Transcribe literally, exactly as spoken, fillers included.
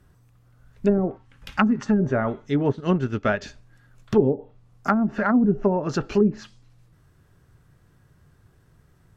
Now, as it turns out, he wasn't under the bed, but I would have thought as a police